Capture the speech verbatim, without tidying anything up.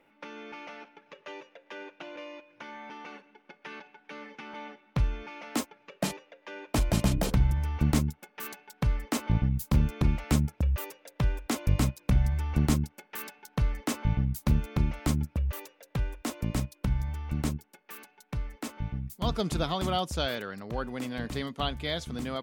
Welcome to the Hollywood Outsider, an award-winning entertainment podcast from the New